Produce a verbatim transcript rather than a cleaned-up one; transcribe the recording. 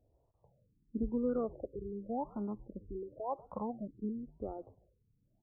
Регулировка тормозов у нас трехлетат круга и плат.